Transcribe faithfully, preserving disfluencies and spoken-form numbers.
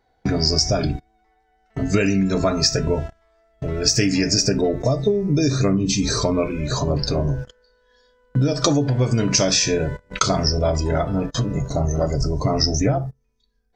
zostali wyeliminowani z tego, z tej wiedzy, z tego układu, by chronić ich honor i honor tronu. Dodatkowo po pewnym czasie klan Żurawia, no nie klan Żurawia, tylko klan Żółwia,